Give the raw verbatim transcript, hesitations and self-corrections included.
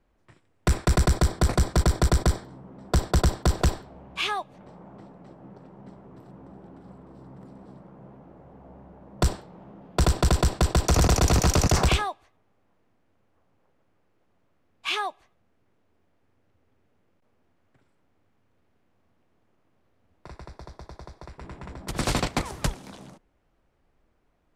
Help! Help! Help!